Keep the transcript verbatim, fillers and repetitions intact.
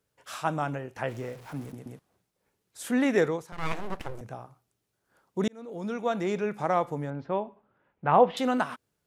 하만을 달게 합니다. 순리대로 사람은 행복합니다. 우리는 오늘과 내일을 바라보면서 나 없이는